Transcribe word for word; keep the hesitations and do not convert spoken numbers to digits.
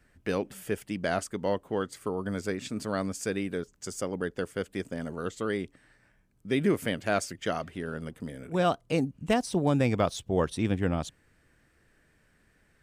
built fifty basketball courts for organizations around the city to, to celebrate their fiftieth anniversary. They do a fantastic job here in the community. Well, and that's the one thing about sports, even if you're not